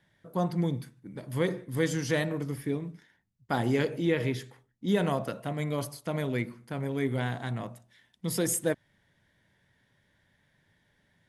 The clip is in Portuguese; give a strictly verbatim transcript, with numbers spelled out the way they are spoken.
Quanto muito, ve- vejo o género do filme, pá, e, e arrisco. E a nota, também gosto, também ligo, também ligo à, à nota. Não sei se deve.